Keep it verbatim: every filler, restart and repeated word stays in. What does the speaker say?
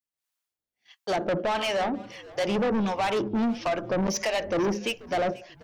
La propònide deriva d'un ovari ínfer com és característic de les